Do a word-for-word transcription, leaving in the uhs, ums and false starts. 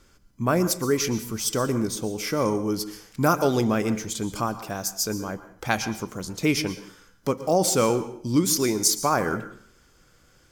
My inspiration for starting this whole show was not only my interest in podcasts and my passion for presentation, but also loosely inspired